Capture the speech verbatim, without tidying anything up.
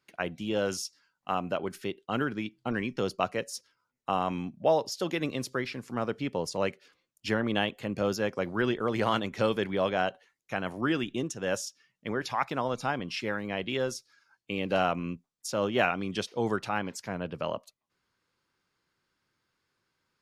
ideas um, that would fit under the underneath those buckets, um, while still getting inspiration from other people. So like Jeremy Knight, Ken Posick, like really early on in COVID, we all got kind of really into this, and we we're talking all the time and sharing ideas. And um, so, yeah, I mean, just over time, it's kind of developed.